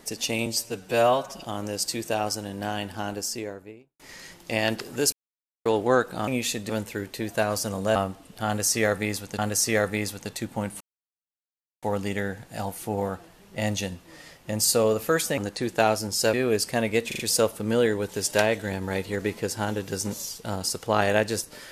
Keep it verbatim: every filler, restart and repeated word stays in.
to change the belt on this two thousand nine Honda C R V, and this will work on you should do through two thousand eleven um, Honda C R Vs with the Honda C R Vs with the two point four liter L four engine. And so the first thing in the two thousand seven do is kind of get yourself familiar with this diagram right here, because Honda doesn't uh, supply it. I just